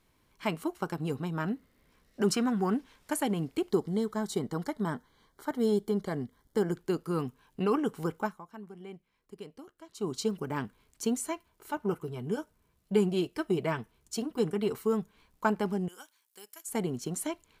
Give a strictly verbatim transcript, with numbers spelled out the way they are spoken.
hạnh phúc và gặp nhiều may mắn. Đồng chí mong muốn các gia đình tiếp tục nêu cao truyền thống cách mạng, phát huy tinh thần tự lực tự cường, nỗ lực vượt qua khó khăn vươn lên, thực hiện tốt các chủ trương của Đảng, chính sách, pháp luật của nhà nước. Đề nghị cấp ủy Đảng, chính quyền các địa phương quan tâm hơn nữa tới các gia đình chính sách,